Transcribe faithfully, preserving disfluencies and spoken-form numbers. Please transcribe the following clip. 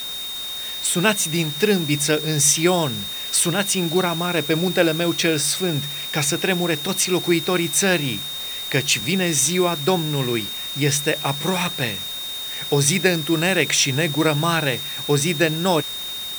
Sunați din trâmbiță în Sion, sunați în gura mare pe muntele meu cel sfânt, ca să tremure toți locuitorii țării, căci vine ziua Domnului, este aproape. O zi de întuneric și negură mare, o zi de nori